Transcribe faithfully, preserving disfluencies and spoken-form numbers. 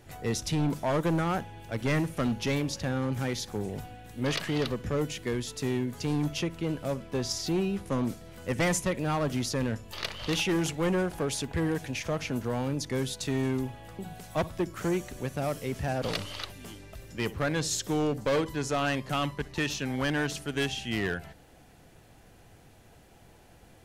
is Team Argonaut, again from Jamestown High School. Most creative approach goes to Team Chicken of the Sea from Advanced Technology Center. This year's winner for superior construction drawings goes to Up the Creek Without a Paddle. The Apprentice School Boat Design Competition winners for this year.